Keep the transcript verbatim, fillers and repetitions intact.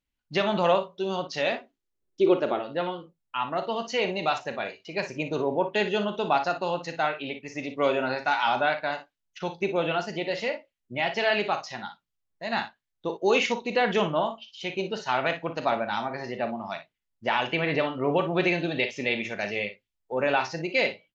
যেমন ধরো তুমি হচ্ছে কি করতে পারো, যেমন আমরা তো হচ্ছে এমনি বাঁচতে পারি, ঠিক আছে, কিন্তু রোবটের জন্য তো বাঁচা তো হচ্ছে তার ইলেকট্রিসিটি প্রয়োজন আছে, তার আলাদা একটা শক্তি প্রয়োজন আছে যেটা সে ন্যাচারালি পাচ্ছে না, তাই না? তো ওই শক্তিটার জন্য সে কিন্তু সার্ভাইভ করতে পারবে না, আমার কাছে যেটা মনে হয়। যে আলটিমেটলি যেমন রোবট মুভিতে কিন্তু তুমি দেখছিলে এই বিষয়টা, যে ওরে লাস্টের দিকে